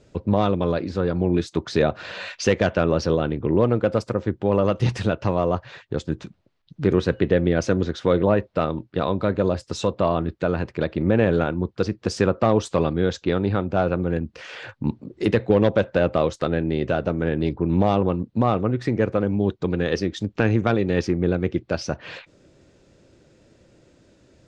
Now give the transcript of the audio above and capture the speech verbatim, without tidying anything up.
maailmalla isoja mullistuksia sekä tällaisella niin kuin luonnonkatastrofipuolella tietyllä tavalla, jos nyt virusepidemiaa semmoiseksi voi laittaa, ja on kaikenlaista sotaa nyt tällä hetkelläkin meneillään, mutta sitten siellä taustalla myöskin on ihan tämä tämmöinen, itse kun on opettajataustainen, niin tämä tämmöinen niin kuin maailman, maailman yksinkertainen muuttuminen esimerkiksi nyt näihin välineisiin, millä mekin tässä